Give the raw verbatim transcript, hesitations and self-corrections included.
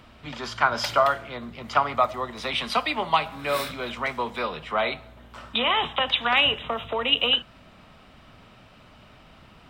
Let me just kind of start and, and tell me about the organization. Some people might know you as Rainbow Village, right? Yes, that's right. For forty-eight